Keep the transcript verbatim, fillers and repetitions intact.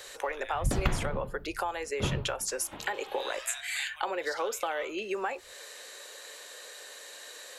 supporting the Palestinian struggle for decolonization, justice, and equal rights. I'm one of your hosts, Lara E. You might